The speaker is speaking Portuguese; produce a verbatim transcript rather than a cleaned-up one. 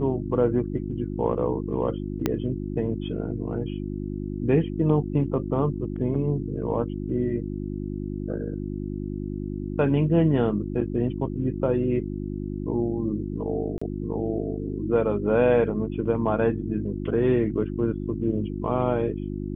o Brasil fique de fora, eu, eu acho que a gente sente, né? Mas desde que não sinta tanto, assim, eu acho que é, não está nem ganhando. Se, se a gente conseguir sair no, no, no zero a zero, não tiver maré de desemprego, as coisas subirem demais,